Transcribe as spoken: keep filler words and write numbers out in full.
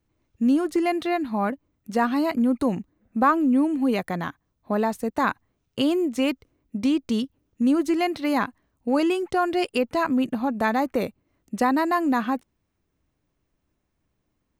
New Zealand ᱨᱮᱱ ᱦᱚᱲ, ᱡᱟᱦᱟᱸᱭᱟᱜ ᱧᱩᱛᱩᱢ ᱵᱟᱝ ᱧᱩᱢ ᱦᱩᱭ ᱟᱠᱟᱱᱟ, ᱦᱚᱞᱟ ᱥᱮᱛᱟᱜ ᱮᱱ ᱡᱮᱰ ᱰᱤ ᱴᱤ ᱱᱤᱭᱩᱡᱤᱞᱮᱱᱰ ᱨᱮᱭᱟᱜ ᱳᱭᱮᱞᱤᱝᱴᱚᱱ ᱨᱮ ᱮᱴᱟᱜ ᱢᱤᱫᱦᱚᱲ ᱫᱟᱨᱟᱭ ᱛᱮ ᱡᱟᱱᱟᱱᱟᱝ ᱱᱟᱦᱟᱪᱟᱨ